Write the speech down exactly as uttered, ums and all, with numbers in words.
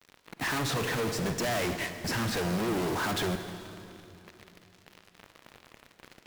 household codes of the day is how to rule, how to